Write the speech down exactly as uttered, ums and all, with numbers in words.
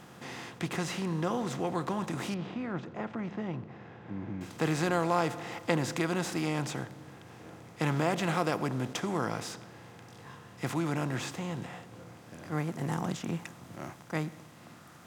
because he knows what we're going through. He hears everything mm-hmm. that is in our life and has given us the answer. And imagine how that would mature us if we would understand that. Great analogy. Yeah. Great.